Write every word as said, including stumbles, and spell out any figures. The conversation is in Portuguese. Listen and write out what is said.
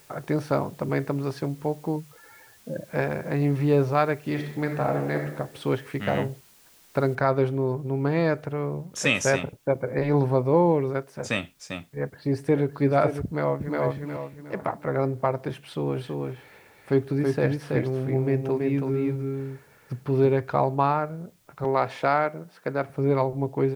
atenção, também estamos a ser um pouco a, a enviesar aqui este comentário, né? Porque há pessoas que ficaram uhum. trancadas no, no metro, sim, etc, sim. etc, em elevadores, etcétera. Sim, sim. É preciso ter cuidado, como é óbvio. É óbvio, é óbvio, é óbvio. Epá, para grande parte das pessoas, pessoas foi o que tu disseste, foi um momento ali de, de poder acalmar, relaxar, se calhar fazer alguma coisa